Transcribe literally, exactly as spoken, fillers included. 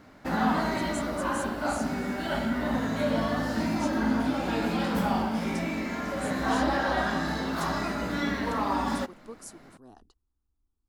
What books you have read.